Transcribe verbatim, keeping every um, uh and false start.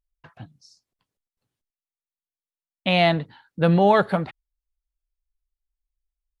happens. And the more compassion